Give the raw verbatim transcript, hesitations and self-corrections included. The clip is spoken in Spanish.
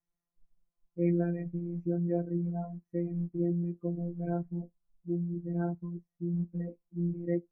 En la definición de arriba se entiende como grafo un grafo simple indirecto.